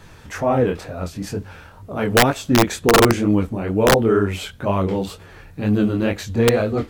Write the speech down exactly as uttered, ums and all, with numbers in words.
tried a test. He said, I watched the explosion with my welder's goggles, and then the next day I looked